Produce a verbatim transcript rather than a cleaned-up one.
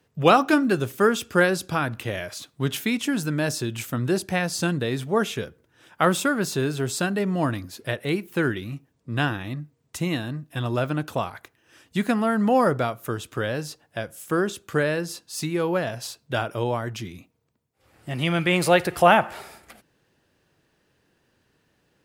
Welcome to the First Pres podcast, which features the message from this past Sunday's worship. Our services are Sunday mornings at eight thirty, nine, ten, and eleven o'clock. You can learn more about First Pres at first pres cos dot org. And human beings like to clap.